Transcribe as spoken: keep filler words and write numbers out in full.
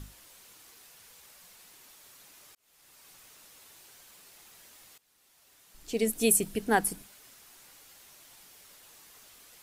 Через десять-пятнадцать